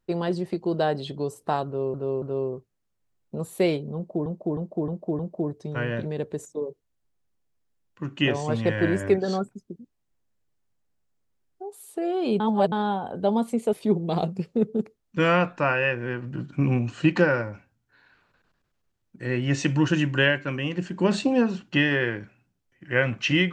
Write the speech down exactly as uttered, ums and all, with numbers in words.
tenho mais dificuldade de gostar do, do, do- não sei, não curto, não curto, não curto, não curto, não curto Ah, em é. primeira pessoa. Porque Então, acho assim, que é por isso que é. eu ainda não assisti. Não sei, não, é uma- dá uma sensação filmado. Ah, tá, é, é, não fica. É, e esse Bruxa de Blair também, ele ficou assim mesmo, porque é antigo.